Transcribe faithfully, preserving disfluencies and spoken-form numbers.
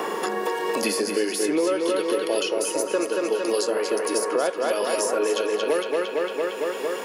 This is very similar to the propulsion system that Bob Lazar has described while his alleged work.